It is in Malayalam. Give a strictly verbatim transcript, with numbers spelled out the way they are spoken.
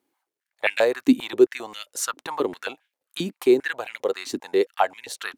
രണ്ടായിരത്തി ഇരുപത്തിയൊന്ന് സെപ്റ്റംബർ മുതൽ ഈ കേന്ദ്രഭരണ പ്രദേശത്തിന്റെ അഡ്മിനിസ്ട്രേറ്റർ